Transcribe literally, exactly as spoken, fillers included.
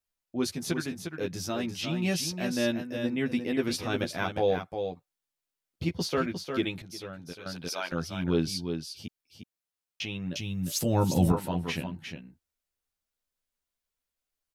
was considered, was considered a, a design, design genius, genius, and then, and then, and then near the, the end of his time at Apple, Apple, people started, people started getting concerned that as a designer, designer he was he was he, he gene, gene form, form over function. function.